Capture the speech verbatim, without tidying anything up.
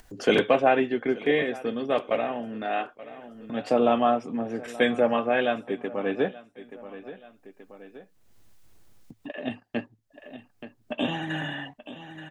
Suele pasar y yo creo que esto nos da para una, una charla más, más extensa más adelante, ¿te parece?